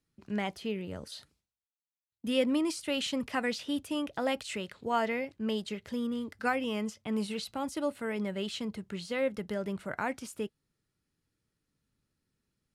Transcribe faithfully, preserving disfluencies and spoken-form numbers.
materials. The administration covers heating, electric, water, major cleaning, guardians, and is responsible for renovation to preserve the building for artistic